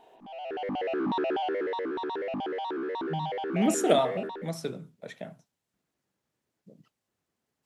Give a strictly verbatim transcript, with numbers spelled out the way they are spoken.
Mısır abi. Mısır'ın başkenti.